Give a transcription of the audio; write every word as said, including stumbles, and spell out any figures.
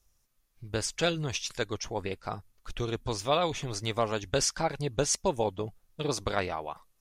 "Bezczelność tego człowieka, który pozwalał się znieważać bezkarnie bez powodu, rozbrajała."